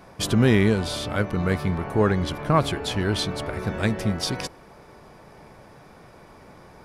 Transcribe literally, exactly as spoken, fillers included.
To me, as I've been making recordings of concerts here since back in nineteen sixty.